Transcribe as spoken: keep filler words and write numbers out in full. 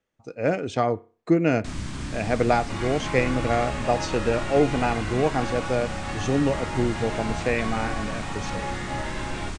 Hè, zou kunnen uh, hebben laten doorschemeren dat ze de overname door gaan zetten zonder approval van de C M A en de F T C.